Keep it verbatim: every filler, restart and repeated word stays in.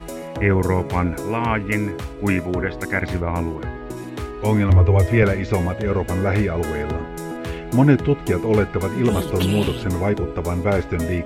Euroopan laajin kuivuudesta kärsivä alue. Ongelmat ovat vielä isommat Euroopan lähialueilla. Monet tutkijat olettavat ilmastonmuutoksen vaikuttavan väestön liikkeelle.